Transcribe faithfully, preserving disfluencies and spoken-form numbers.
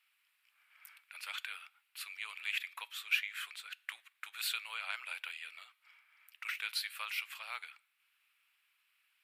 Dann sagt er zu mir und legt den Kopf so schief und sagt, du, du bist der neue Heimleiter hier, ne? Du stellst die falsche Frage.